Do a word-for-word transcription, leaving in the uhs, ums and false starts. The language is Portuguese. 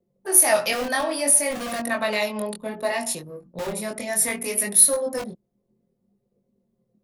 Do céu, eu não ia servir para trabalhar em mundo corporativo. Hoje eu tenho a certeza absoluta disso.